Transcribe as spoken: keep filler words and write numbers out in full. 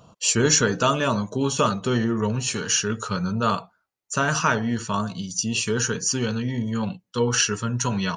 血水当量的估算对于溶血时可能的灾害预防以及血水资源的运用都十分重要。